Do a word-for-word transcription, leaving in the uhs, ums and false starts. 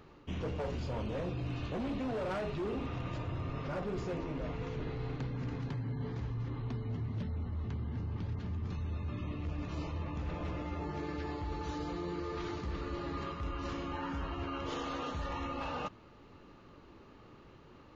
to focus on, man. Let me do what I do, and I'll do the same thing back.